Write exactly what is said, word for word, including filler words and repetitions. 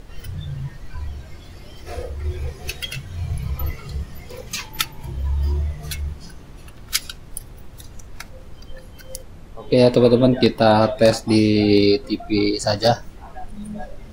Oke ya teman-teman, kita tes di T V saja.